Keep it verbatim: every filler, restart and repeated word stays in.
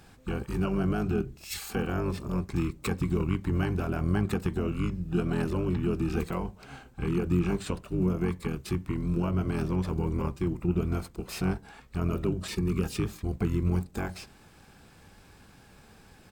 Il y a énormément de différences entre les catégories, puis même dans la même catégorie de maison, il y a des écarts. Euh, il y a des gens qui se retrouvent avec, euh, tu sais, puis moi, ma maison, ça va augmenter autour de neuf pour cent. Il y en a d'autres qui c'est négatif, ils vont payer moins de taxes.